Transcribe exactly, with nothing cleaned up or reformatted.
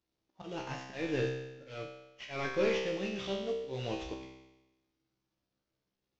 حالا از طریق شبکه‌های اجتماعی میخواد اینو پروموت کنی.